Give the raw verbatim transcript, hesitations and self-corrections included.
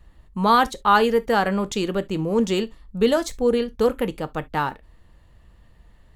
March ஆயிரத்து அறுநூற்று இருபத்தி மூன்றில் பிலோச்பூரில் தோற்கடிக்கப்பட்டார்.